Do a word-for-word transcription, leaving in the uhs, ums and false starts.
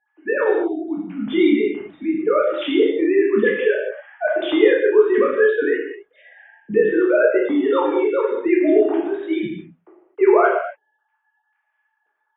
Não, Jimmy, eu assisti, onde é que é? Assisti essa, gostei bastante também. Dessa do cara ter que não ir, não pegou muito assim. Eu acho.